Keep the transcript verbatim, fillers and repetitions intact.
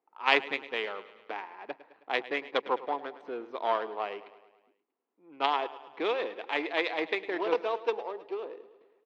I think they are bad. I think the performances are, like, not good. I, I, I think they're what just... What about them aren't good?